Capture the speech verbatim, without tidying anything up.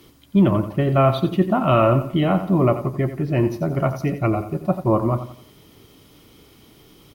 Inoltre la società ha ampliato la propria presenza grazie alla piattaforma